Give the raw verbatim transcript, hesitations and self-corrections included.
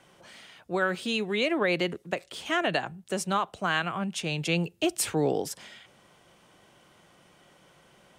where he reiterated that Canada does not plan on changing its rules.